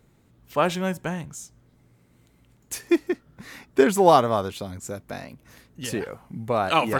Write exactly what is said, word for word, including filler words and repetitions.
Flashing Lights bangs. There's a lot of other songs that bang, yeah. too. But oh, yeah. for